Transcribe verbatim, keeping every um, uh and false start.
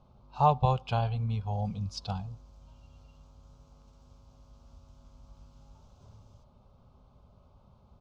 How about driving me home in style?